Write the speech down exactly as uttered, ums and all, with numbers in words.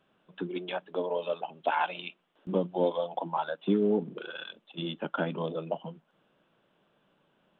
ትግርኛ ትገብሮ ዘለኹም ጻዕሪ በቦገንኩም ማለት እዩ እቲ ተካይዶ ዘለኹም